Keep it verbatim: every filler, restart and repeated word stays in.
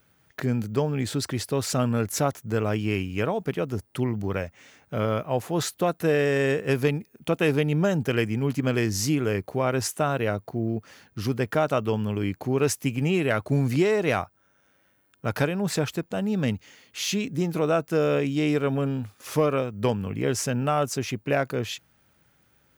când Domnul Iisus Hristos s-a înălțat de la ei. Era o perioadă tulbure. Uh, au fost toate, even- toate evenimentele din ultimele zile, cu arestarea, cu judecata Domnului, cu răstignirea, cu învierea, la care nu se aștepta nimeni. Și dintr-o dată ei rămân fără Domnul. El se înalță și pleacă și